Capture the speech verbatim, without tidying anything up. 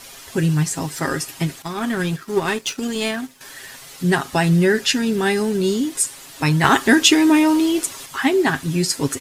putting myself first and honoring who I truly am, not by nurturing my own needs, by not nurturing my own needs, I'm not useful to